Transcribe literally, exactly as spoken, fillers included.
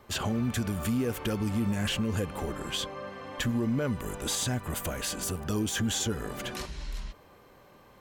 is home to the V F W National Headquarters to remember the sacrifices of those who served